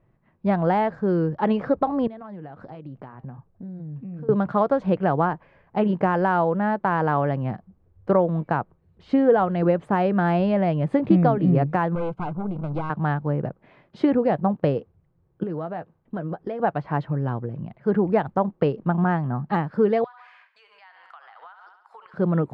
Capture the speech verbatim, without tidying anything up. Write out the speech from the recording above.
อย่างแรกคืออันนี้คือต้องมีแน่นอนอยู่แล้วคือ ไอ ดี card เนาะคือมันเขาก็จะเช็คแหละว่า ไอ ดี card เราหน้าตาเราอะไรเงี้ยตรงกับชื่อเราในเว็บไซต์ไหมอะไรเงี้ยซึ่งที่เกาหลีการ verify พวกนี้มันยากมากเว้ยแบบชื่อทุกอย่างต้องเป๊ะหรือว่าแบบเหมือนเลขบัตรประชาชนเราอะไรเงี้ยคือทุกอย่างต้องเป๊ะมากๆเนาะอ่ะคือเรียกว่ายืนยันก่อนแหละว่าคุณคือมนุษย์